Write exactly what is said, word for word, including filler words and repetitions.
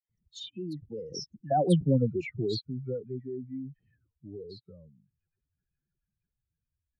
Cheese whiz. That was one of the choices that they gave you. Was um,